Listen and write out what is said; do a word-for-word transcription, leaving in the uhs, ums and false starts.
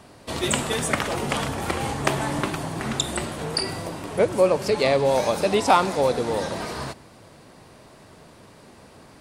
點幾食早餐？誒，冇綠色嘢喎，得呢三個啫喎。